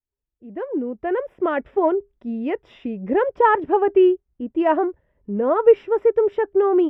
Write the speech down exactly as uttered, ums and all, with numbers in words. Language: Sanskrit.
इदं नूतनं स्मार्ट्फोन् कियत् शीघ्रं चार्ज् भवति इति अहं न विश्वसितुं शक्नोमि।